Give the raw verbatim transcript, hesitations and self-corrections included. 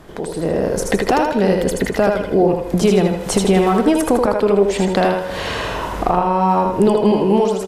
После спектакля, это спектакль о деле Сергея Магнитского, который, в общем-то, ну, можно